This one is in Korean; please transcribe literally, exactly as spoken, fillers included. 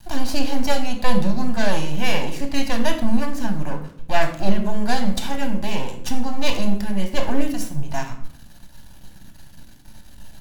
당시 현장에 있던 누군가에 의해 휴대전화 동영상으로 약 일 분간 촬영돼 중국 내 인터넷에 올려졌습니다.